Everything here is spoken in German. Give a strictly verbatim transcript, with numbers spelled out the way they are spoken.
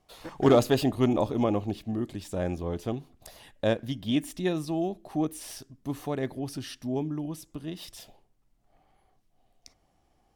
oder aus welchen Gründen auch immer noch nicht möglich sein sollte. Äh, wie geht's dir so kurz bevor der große Sturm losbricht?